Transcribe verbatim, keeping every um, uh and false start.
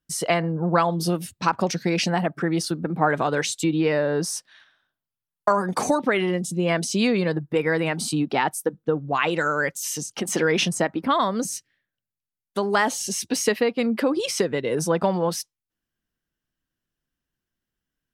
and realms of pop culture creation that have previously been part of other studios are incorporated into the M C U. You know, the bigger the M C U gets, the the wider its consideration set becomes, the less specific and cohesive it is. Like almost